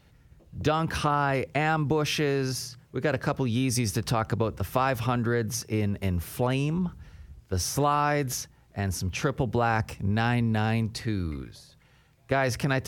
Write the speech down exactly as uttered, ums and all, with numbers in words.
Dunk High ambushes. We got a couple Yeezys to talk about. The five hundreds in, in flame, the slides, and some triple black nine ninety-twos. Guys, can I